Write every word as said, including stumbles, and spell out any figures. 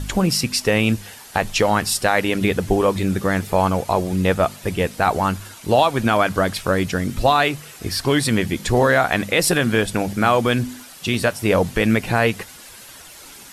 twenty sixteen at Giants Stadium to get the Bulldogs into the grand final. I will never forget that one. Live with no ad breaks free during play, exclusive in Victoria, and Essendon versus North Melbourne. Geez, that's the old Ben McKay.